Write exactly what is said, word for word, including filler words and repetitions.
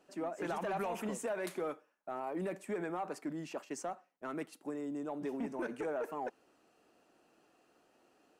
Tu vois, et juste à la fin, on finissait avec euh, euh, une actu M M A parce que lui, il cherchait ça. Et un mec qui se prenait une énorme dérouillée dans la gueule à la fin.